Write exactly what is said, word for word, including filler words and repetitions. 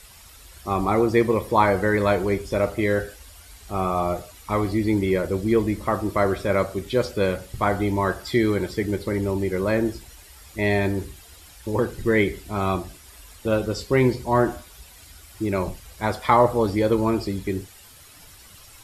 Um, I was able to fly a very lightweight setup here. Uh, I was using the uh, the Wieldy carbon fiber setup with just the five D Mark two and a Sigma twenty millimeter lens, and it worked great. Um, the the springs aren't, you know, as powerful as the other ones, so you can